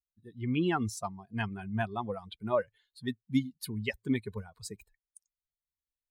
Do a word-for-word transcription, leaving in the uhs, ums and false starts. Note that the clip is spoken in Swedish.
gemensamma nämnaren mellan våra entreprenörer. Så vi, vi tror jättemycket på det här på sikt.